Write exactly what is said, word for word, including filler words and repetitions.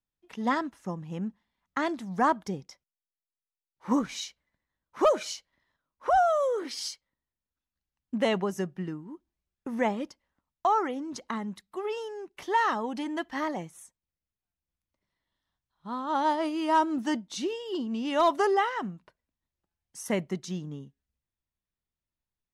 lamp from him and rubbed it. Whoosh! Whoosh! Whoosh! There was a blue, red, orange and green cloud in the palace. "I am the genie of the lamp," said the genie.